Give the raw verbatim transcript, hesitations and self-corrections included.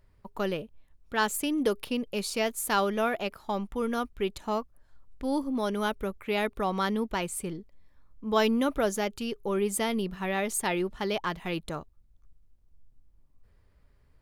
সকলে প্ৰাচীন দক্ষিণ এছিয়াত চাউলৰ এক সম্পূৰ্ণ পৃথক পোহ মনোৱা প্ৰক্ৰিয়াৰ প্ৰমাণও পাইছিল, বন্য প্ৰজাতি অ'ৰিজা নিভাৰাৰ চাৰিওফালে আধাৰিত।